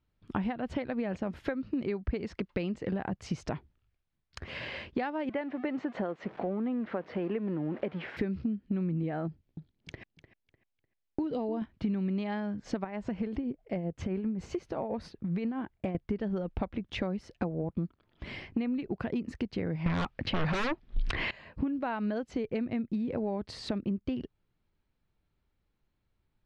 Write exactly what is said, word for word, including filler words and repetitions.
Og her der taler vi altså om femten europæiske bands eller artister. Jeg var i den forbindelse taget til Groningen for at tale med nogle af de femten nominerede. Udover de nominerede, så var jeg så heldig at tale med sidste års vinder af det, der hedder Public Choice Awarden. Nemlig ukrainske Jerry Hall. Hun var med til M M E Awards som en del